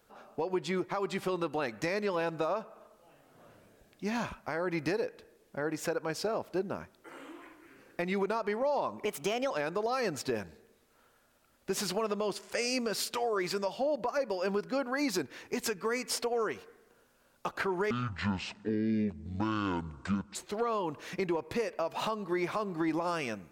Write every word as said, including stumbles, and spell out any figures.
What would you, how would you fill in the blank? Daniel and the? Yeah, I already did it. I already said it myself, didn't I? And you would not be wrong. It's Daniel and the lion's den. This is one of the most famous stories in the whole Bible, and with good reason. It's a great story. A courageous old man gets thrown into a pit of hungry, hungry lions.